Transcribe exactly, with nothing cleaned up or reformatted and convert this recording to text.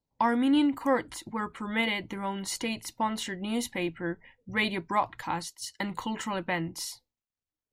Armenian Kurds were permitted their own state-sponsored newspaper, radio broadcasts, and cultural events.